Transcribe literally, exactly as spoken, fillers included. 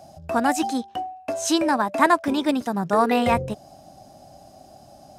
この時期、秦野は他の国々との同盟や敵